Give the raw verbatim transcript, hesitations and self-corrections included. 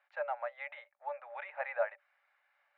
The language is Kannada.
ನಮ್ಮ ಇಡೀ ಒಂದು ಉರಿ ಹರಿದಾಡಿತು.